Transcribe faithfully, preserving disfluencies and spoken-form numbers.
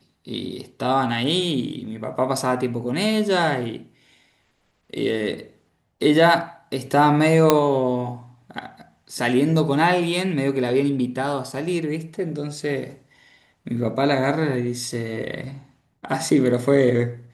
Y estaban ahí y mi papá pasaba tiempo con ella y eh, ella estaba medio ah, saliendo con alguien, medio que la habían invitado a salir, ¿viste? Entonces mi papá la agarra y le dice, ah, sí, pero fue